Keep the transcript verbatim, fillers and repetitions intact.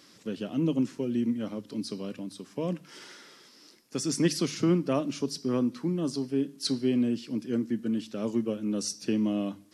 welche anderen Vorlieben ihr habt und so weiter und so fort. Das ist nicht so schön, Datenschutzbehörden tun da so we- zu wenig und irgendwie bin ich darüber in das Thema